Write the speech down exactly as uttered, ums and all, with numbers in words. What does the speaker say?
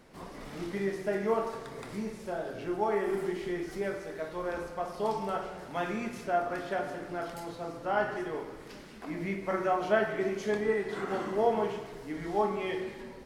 Не перестает биться живое любящее сердце, которое способно молиться, обращаться к нашему Создателю и продолжать горячо верить в Его помощь и в Его не